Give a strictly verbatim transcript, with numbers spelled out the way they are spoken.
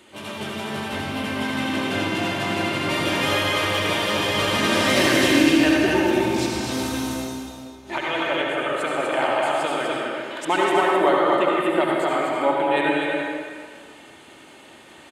My name is Michael Webb. Thank you for coming tonight. Welcome, David.